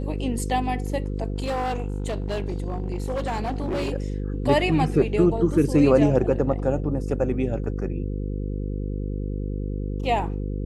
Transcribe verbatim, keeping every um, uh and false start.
वो इंस्टामार्ट से तकिए और चद्दर भिजवाऊंगी। सो जाना तू भाई, कर ही मत वीडियो कॉल। तू फिर से ये वाली हरकतें मत करना, तूने इससे पहले भी हरकत करी है क्या?